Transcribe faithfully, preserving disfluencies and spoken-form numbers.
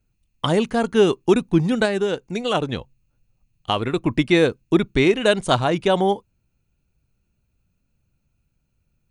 അയൽക്കാർക്ക് ഒരു കുഞ്ഞുണ്ടായത് നിങ്ങൾ അറിഞ്ഞോ? അവരുടെ കുട്ടിക്ക് ഒരു പേരിടാൻ സഹായിക്കാമോ